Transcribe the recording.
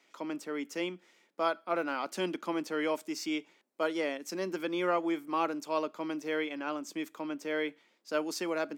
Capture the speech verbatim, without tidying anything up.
commentary team. But I don't know, I turned the commentary off this year. But yeah, it's an end of an era with Martin Tyler commentary and Alan Smith commentary. So we'll see what happens.